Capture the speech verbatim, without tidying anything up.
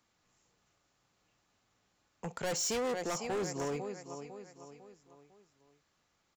красивый плохой злой